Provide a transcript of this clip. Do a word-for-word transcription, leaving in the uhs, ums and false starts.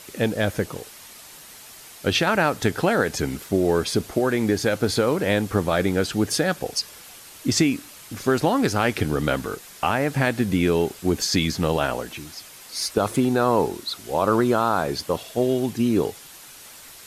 and ethical. A shout out to Claritin for supporting this episode and providing us with samples. You see, for as long as I can remember, I have had to deal with seasonal allergies. Stuffy nose, watery eyes, the whole deal.